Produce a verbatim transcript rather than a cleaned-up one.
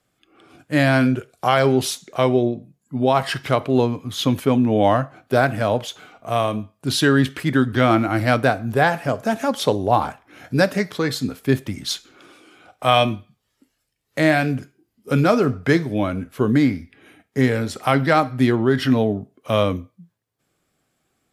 And I will I will watch a couple of some film noir. That helps. Um, the series Peter Gunn, I have that. That helps. That helps a lot. And that takes place in the fifties. Um, and another big one for me is I've got the original uh,